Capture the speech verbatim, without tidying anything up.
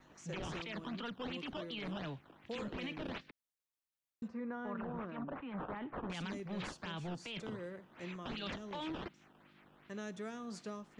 de hacer control político y de nuevo, quien tiene que responder por la elección presidencial se llama Gustavo Petro. Y los once